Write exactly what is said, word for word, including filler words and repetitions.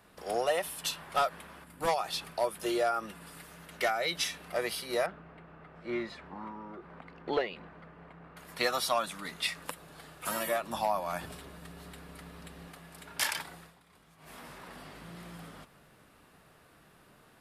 left, uh, right of the um, gauge over here is lean. The other side is rich. I'm going to go out on the highway.